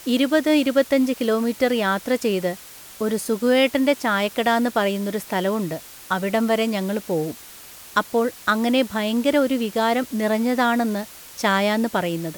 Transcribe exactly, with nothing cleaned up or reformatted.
ഇരുപത് ഇരുപത്തഞ്ച് കിലോമീറ്റർ യാത്ര ചെയ്ത് ഒരു സുകുവേട്ടൻ്റെ ചായക്കടാന്ന് പറയുന്നൊരു സ്ഥലവുണ്ട്, അവിടം വരെ ഞങ്ങള് പോവും. അപ്പോൾ അങ്ങനെ ഭയങ്കര ഒരു വികാരം നിറഞ്ഞതാണെന്ന് ചായാന്ന് പറയുന്നത്.